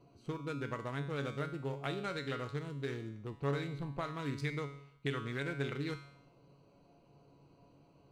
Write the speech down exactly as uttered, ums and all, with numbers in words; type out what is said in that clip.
sur del departamento del Atlántico, hay unas declaraciones del doctor Edinson Palma diciendo que los niveles del río